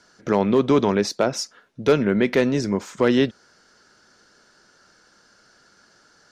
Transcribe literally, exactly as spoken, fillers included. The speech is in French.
Le plan nodaux dans l'espace donne le mécanisme au foyer du